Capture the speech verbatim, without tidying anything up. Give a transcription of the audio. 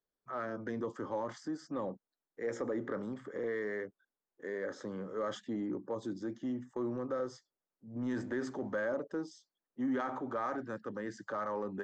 A Band of Horses, não. Essa daí, para mim, é, é assim, eu acho que eu posso dizer que foi uma das minhas descobertas. E o Jaco Gardner também, esse cara holandês.